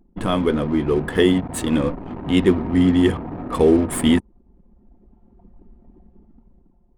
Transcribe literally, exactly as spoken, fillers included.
time when I relocate, you know, eat a really cold fish.